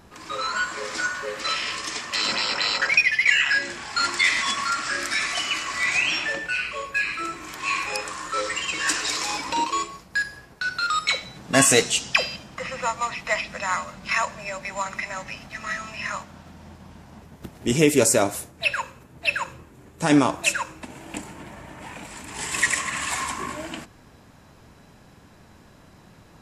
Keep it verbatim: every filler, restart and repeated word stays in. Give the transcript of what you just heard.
Message. This is our most desperate hour. Help me, Obi-Wan Kenobi. You're my only hope. Behave yourself. Time out.